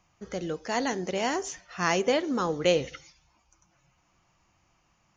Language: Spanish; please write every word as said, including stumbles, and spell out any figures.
Ante el local Andreas Haider-Maurer.